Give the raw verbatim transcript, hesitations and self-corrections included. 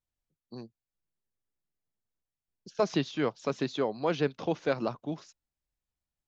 Mm. Ça, c'est sûr, ça, c'est sûr. Moi, j'aime trop faire la course.